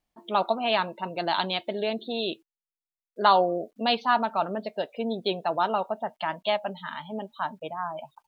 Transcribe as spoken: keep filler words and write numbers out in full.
เราก็พยายามทำกันแล้วอันนี้เป็นเรื่องที่เราไม่ทราบมาก่อนว่ามันจะเกิดขึ้นจริงๆแต่ว่าเราก็จัดการแก้ปัญหาให้มันผ่านไปได้อะค่ะ